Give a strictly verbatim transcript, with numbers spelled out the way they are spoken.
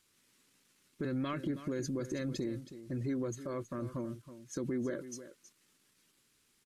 But the market-place was empty, and he was far from home, so we wept.